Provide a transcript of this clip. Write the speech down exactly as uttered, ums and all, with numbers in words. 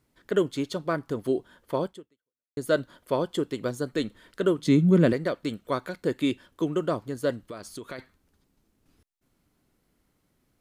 các đồng chí trong Ban Thường vụ, Phó Chủ tịch Nhân dân, Phó Chủ tịch Ban dân tỉnh, các đồng chí nguyên là lãnh đạo tỉnh qua các thời kỳ cùng đông đảo nhân dân và du khách.